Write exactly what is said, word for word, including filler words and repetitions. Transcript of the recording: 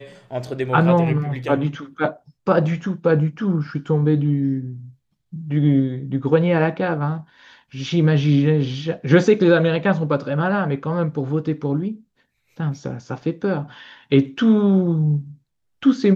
entre Ah démocrates et non, non, pas républicains. du tout, pas, pas du tout, pas du tout. Je suis tombé du, du, du grenier à la cave, hein. J'imagine, je je sais que les Américains sont pas très malins, mais quand même pour voter pour lui, putain, ça, ça fait peur. Et tout, tous ces